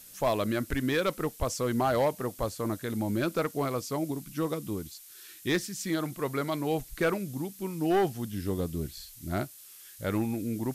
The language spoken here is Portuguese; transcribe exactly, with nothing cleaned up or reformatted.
falo, a minha primeira preocupação e maior preocupação naquele momento era com relação ao grupo de jogadores. Esse sim era um problema novo, porque era um grupo novo de jogadores, né? Era um, um grupo